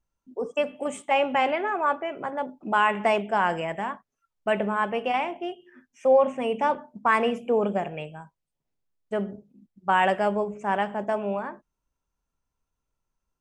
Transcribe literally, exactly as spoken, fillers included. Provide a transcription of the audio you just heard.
उसके कुछ टाइम पहले ना वहां पे मतलब बाढ़ टाइप का आ गया था। बट वहां पे क्या है कि सोर्स नहीं था पानी स्टोर करने का। जब बाढ़ का वो सारा खत्म हुआ।